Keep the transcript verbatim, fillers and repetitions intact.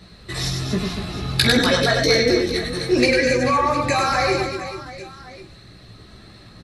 Near the wrong guy.